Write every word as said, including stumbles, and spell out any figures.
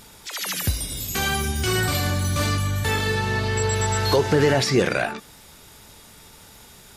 Cope de la Sierra.